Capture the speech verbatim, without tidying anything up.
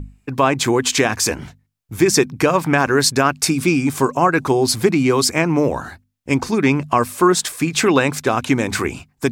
by George Jackson. Visit gov matters dot t v for articles, videos, and more, including our first feature-length documentary, The